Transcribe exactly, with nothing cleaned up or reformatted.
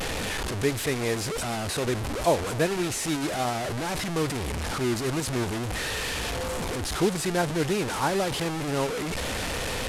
The big thing is, uh, so they, oh, and then we see uh, Matthew Modine, who's in this movie. It's cool to see Matthew Modine. I like him, you know,